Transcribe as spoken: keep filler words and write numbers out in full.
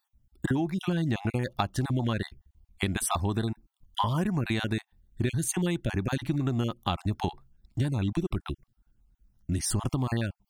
രോഗികളായ ഞങ്ങളെ അച്ഛനമ്മമാരെ എന്റെ സഹോദരൻ ആരും അറിയാതെ രഹസ്യമായി പരിപാലിക്കുന്നുണ്ടെന്ന് അറിഞ്ഞപ്പോ ഞാൻ അത്ഭുതപ്പെട്ടു. നിസ്വാർത്ഥമായ